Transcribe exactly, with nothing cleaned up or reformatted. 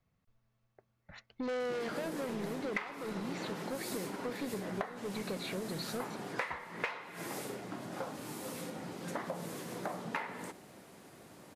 Les revenus de l'abbaye sont confiés au profit de la maison d'éducation de Saint-Cyr.